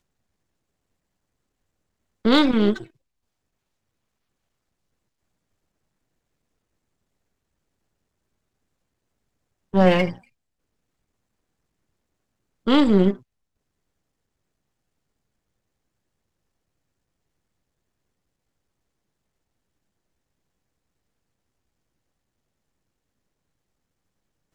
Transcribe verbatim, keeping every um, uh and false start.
Uhum. É. Uhum.